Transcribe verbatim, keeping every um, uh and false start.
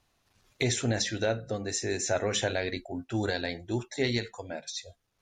Es una ciudad donde se desarrolla la agricultura, la industria y el comercio.